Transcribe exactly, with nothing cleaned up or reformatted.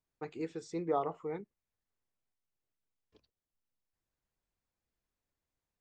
لك ايه في الصين بيعرفوا يعني؟